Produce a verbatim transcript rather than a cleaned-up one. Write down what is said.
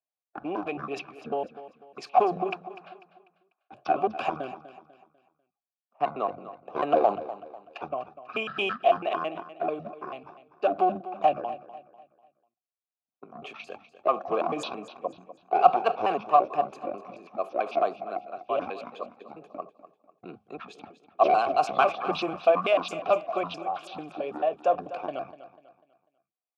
moving this floor is called double cannon. Cannon. Cannon. Cannon. P E N N O N. Double cannon. Interesting. I would call it missions. I put the pen is part of pentagon because it's got five sides. That's why there's something. Hmm, interesting. Oh, that, that's math quiz info. Yeah, some pub quiz and math info there. Double cannon.